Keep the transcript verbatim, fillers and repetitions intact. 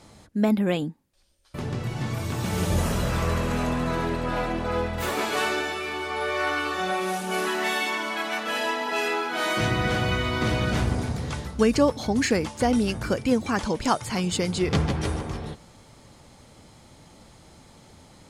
Mandarin.维州洪水灾民可电话投票参与选举。